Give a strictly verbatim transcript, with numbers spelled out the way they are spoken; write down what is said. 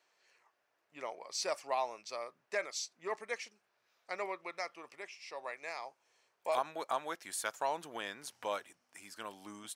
you know, uh, Seth Rollins. Uh, Dennis, your prediction? I know we're, we're not doing a prediction show right now. But I'm, w I'm with you. Seth Rollins wins, but he's going to lose